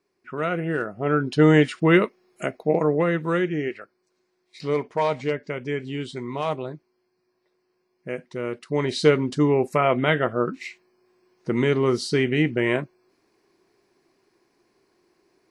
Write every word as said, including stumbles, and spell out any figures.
right here, one hundred two inch whip, a quarter wave radiator. It's a little project I did using modeling at uh, twenty-seven thousand two hundred five megahertz, the middle of the C V band.